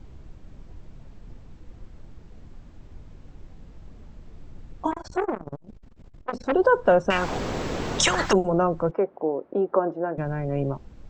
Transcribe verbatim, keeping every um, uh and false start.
あ、そうなの？あ、それだったらさ、京都もなんか結構いい感じなんじゃないの、今。